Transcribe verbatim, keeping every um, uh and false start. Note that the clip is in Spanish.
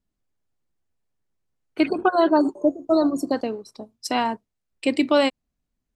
¿Qué tipo de, gal- qué tipo de música te gusta? O sea, ¿qué tipo de